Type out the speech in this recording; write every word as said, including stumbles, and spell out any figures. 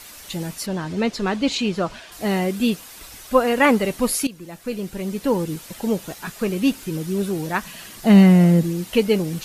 nazionale, ma insomma ha deciso eh, di rendere possibile a quegli imprenditori o comunque a quelle vittime di usura eh, che denunciano